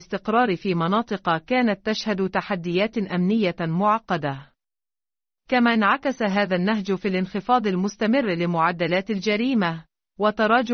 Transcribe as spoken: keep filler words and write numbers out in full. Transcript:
الاستقرار في مناطق كانت تشهد تحديات أمنية معقدة. كما انعكس هذا النهج في الانخفاض المستمر لمعدلات الجريمة وتراجع